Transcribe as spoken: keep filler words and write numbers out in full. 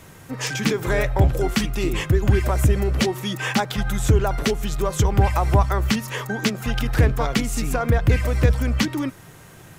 Tu devrais en profiter, mais où est passé mon profit? À qui tout cela profite? Je dois sûrement avoir un fils ou une fille qui traîne par ici. Sa mère est peut-être une pute ou une...